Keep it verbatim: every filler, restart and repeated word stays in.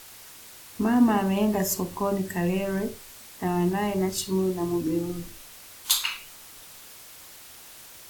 Mama ameenda sokoni Kalere na wanaye Nachimwili na Mubelule.